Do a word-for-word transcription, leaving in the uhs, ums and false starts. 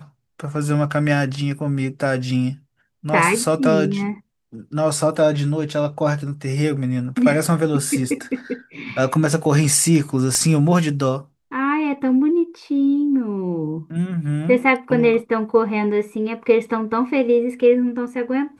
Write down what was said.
pra fazer uma caminhadinha comigo, tadinha. Nossa, solta ela de... Tadinha. Nossa, solta ela de noite, ela corre aqui no terreiro, menino. Parece uma velocista. Ela começa a correr em círculos, assim, eu morro de dó. Ai, é tão bonitinho. Você Uhum. sabe que quando eles estão correndo assim é porque eles estão tão felizes que eles não estão se aguentando.